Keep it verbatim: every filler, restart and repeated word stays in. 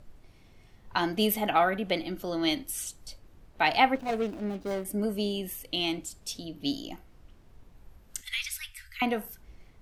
Um, these had already been influenced by advertising images, movies, and T V. And I just like kind of